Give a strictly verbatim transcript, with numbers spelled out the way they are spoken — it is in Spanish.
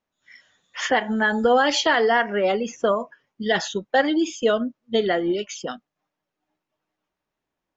Fernando Ayala realizó la supervisión de la dirección.